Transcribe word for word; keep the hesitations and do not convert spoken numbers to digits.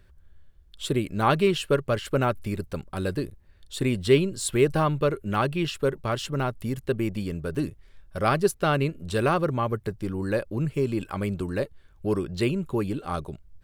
ஸ்ரீ நாகேஸ்வர் பர்ஷ்வநாத் தீர்த்தம் அல்லது ஸ்ரீ ஜெயின் ஸ்வேதாம்பர் நாகேஷ்வர் பார்ஷ்வநாத் தீர்த்த பேதி என்பது ராஜஸ்தானின் ஜலாவர் மாவட்டத்தில் உள்ள உன்ஹேலில் அமைந்துள்ள ஒரு ஜெயின் கோயில் ஆகும்.